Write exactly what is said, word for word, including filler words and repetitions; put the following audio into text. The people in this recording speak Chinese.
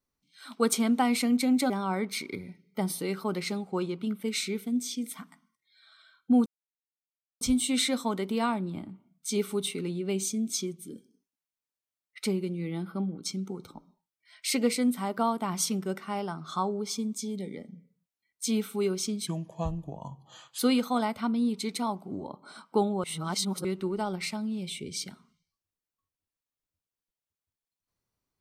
我前半生真正然而止，但随后的生活也并非十分凄惨。母亲去世后的第二年，继父娶了一位新妻子。这个女人和母亲不同，是个身材高大、性格开朗、毫无心机的人。继父又心胸宽广，所以后来他们一直照顾我，供我学读到了商业学校。